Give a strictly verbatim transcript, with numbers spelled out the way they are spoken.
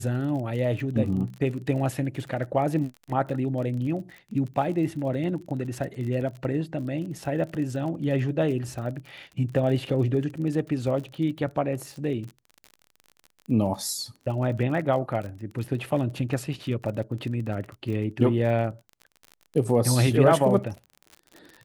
aí ajuda, Uhum. teve, tem uma cena que os caras quase matam ali o moreninho, e o pai desse moreno, quando ele sai, ele era preso também, sai da prisão e ajuda ele, sabe? Então, acho que é os dois últimos episódios que, que aparece isso daí. Nossa. Então, é bem legal, cara. Depois tô te falando, tinha que assistir, ó, pra dar continuidade, porque aí tu Eu, ia eu vou ter uma assistir. Eu acho que eu vou, reviravolta.